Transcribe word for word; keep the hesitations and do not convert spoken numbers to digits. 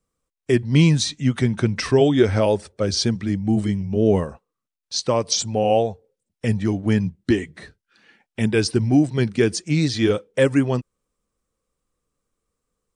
It means you can control your health by simply moving more. Start small and you'll win big. And as the movement gets easier, everyone